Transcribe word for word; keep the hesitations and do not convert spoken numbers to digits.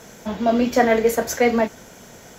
Mummy ಚಾನೆಲ್ಗೆ subscribe ಮಾಡಿ.